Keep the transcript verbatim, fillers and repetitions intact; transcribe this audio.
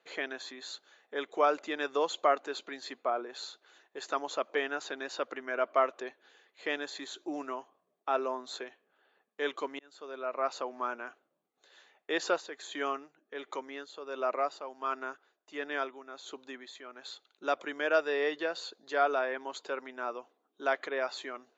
Génesis, el cual tiene dos partes principales. Estamos apenas en esa primera parte, Génesis uno al once, el comienzo de la raza humana. Esa sección, el comienzo de la raza humana, tiene algunas subdivisiones. La primera de ellas ya la hemos terminado, la creación.